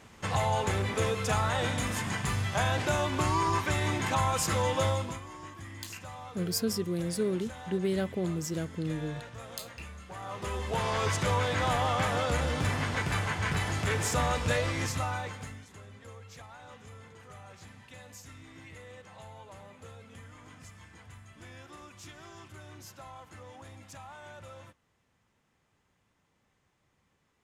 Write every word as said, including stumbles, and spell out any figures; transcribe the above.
All in the Times and the moving car school. Olusozi lw'Enzoli lubeerako omuzira kungulu.